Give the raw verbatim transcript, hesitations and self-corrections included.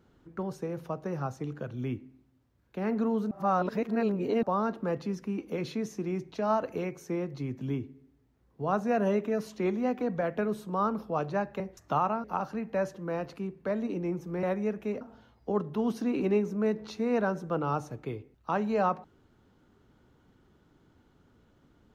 विकेटों से फतेह हासिल कर ली। कैंगरूज ने पांच मैचेस की एशेज सीरीज चार एक से जीत ली। वाज़िया रहे कि ऑस्ट्रेलिया के बैटर उस्मान ख्वाजा के सतारह आखिरी टेस्ट मैच की पहली इनिंग्स में कैरियर के और दूसरी इनिंग्स में छह रन बना सके। आइए आप